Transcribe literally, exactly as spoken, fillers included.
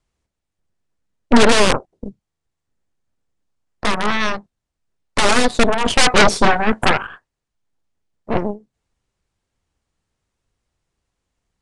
ยุโรปแต่ว่าแต่ว่าคิดว่าชอบเอเชียมากกว่าอืม